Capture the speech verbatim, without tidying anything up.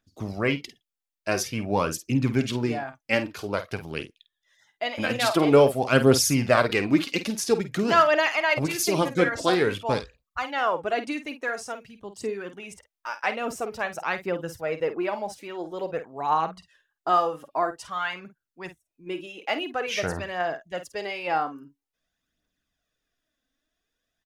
great as he was individually yeah. and collectively. And, and I know, just don't know if we'll ever see that again. We it can still be good. No, and I and I and do we can still think have good players, people, but I know, but I do think there are some people too. At least I know sometimes I feel this way, that we almost feel a little bit robbed of our time with Miggy. Anybody sure. that's been a that's been a um